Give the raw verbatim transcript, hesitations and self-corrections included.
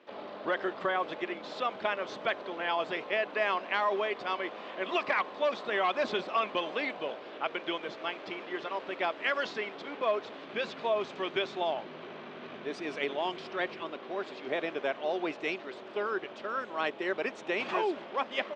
Record crowds are getting some kind of spectacle now as they head down our way, Tommy. And look how close they are. This is unbelievable. I've been doing this nineteen years. I don't think I've ever seen two boats this close for this long. This is a long stretch on the course as you head into that always dangerous third turn right there, but it's dangerous. Oh, right, yeah.